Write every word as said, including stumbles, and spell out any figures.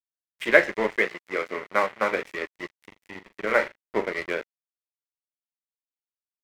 she likes to go free and easy also now now that she has kids she, she, she don't like co-packages